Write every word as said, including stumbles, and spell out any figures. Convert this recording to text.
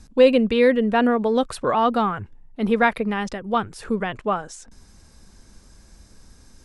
Wig and beard and venerable looks were all gone, and he recognized at once who Wrent was.